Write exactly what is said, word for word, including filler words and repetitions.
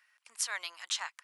concerning a check.